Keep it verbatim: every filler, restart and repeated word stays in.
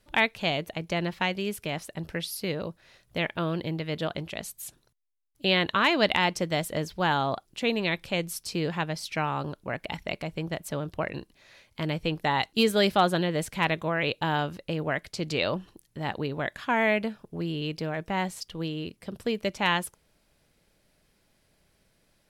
our kids identify these gifts and pursue their own individual interests. And I would add to this as well, training our kids to have a strong work ethic. I think that's so important. And I think that easily falls under this category of a work to do, that we work hard, we do our best, we complete the task.